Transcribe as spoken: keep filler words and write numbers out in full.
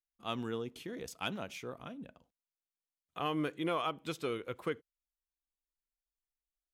I'm really curious. I'm not sure I know. Um, you know, I'm just a, a quick